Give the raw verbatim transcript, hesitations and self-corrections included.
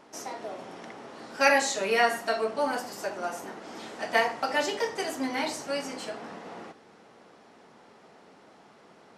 Садок. Хорошо, я с тобой полностью согласна. Так, покажи, как ты разминаешь свой язычок.